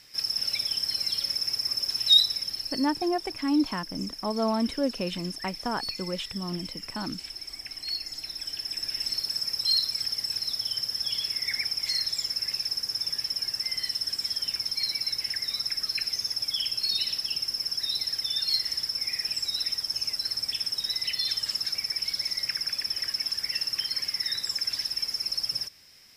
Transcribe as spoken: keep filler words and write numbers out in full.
But nothing of the kind happened, although on two occasions I thought the wished moment had come.